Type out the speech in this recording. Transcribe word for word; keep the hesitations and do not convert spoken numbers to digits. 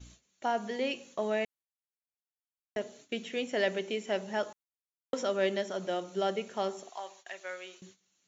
Public awareness featuring celebrities have helped raise awareness of the bloody cause of Avery.